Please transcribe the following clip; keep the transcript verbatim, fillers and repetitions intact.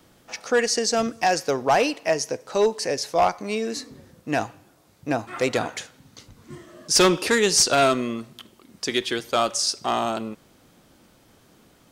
criticism as the right, as the Kochs, as Fox News? No, no, they don't. So I'm curious um, to get your thoughts on